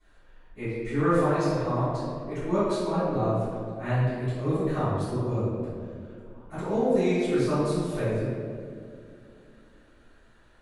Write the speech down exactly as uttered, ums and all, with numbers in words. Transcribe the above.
It purifies the heart, it works by love, and it overcomes the world. And all these results of faith